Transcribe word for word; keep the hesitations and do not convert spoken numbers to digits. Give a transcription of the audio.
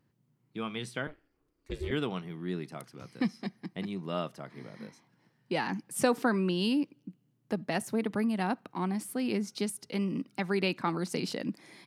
You want me to start? Because you're the one who really talks about this, and you love talking about this. Yeah. So for me, the best way to bring it up, honestly, is just an everyday conversation.